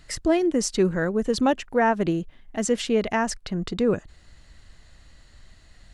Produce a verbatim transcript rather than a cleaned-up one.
explained this to her with as much gravity as if she had asked him to do it.